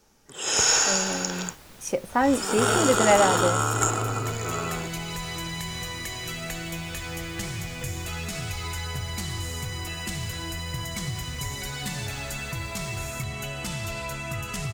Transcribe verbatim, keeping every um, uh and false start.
Ee, sen şeyi söyledin herhalde.